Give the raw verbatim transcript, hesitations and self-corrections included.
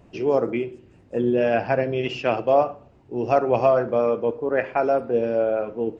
جواربي الهرمي الشهباء وهروها بكوري حلب